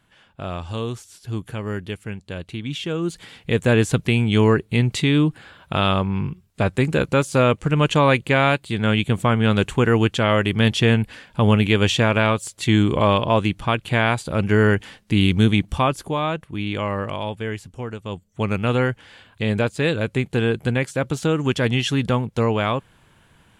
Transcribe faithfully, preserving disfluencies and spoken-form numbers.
uh, hosts who cover different uh, T V shows. If that is something you're into, um, I think that that's uh, pretty much all I got. You know, you can find me on the Twitter, which I already mentioned. I want to give a shout out to uh, all the podcasts under the Movie Pod Squad. We are all very supportive of one another. And that's it. I think the the next episode, which I usually don't throw out,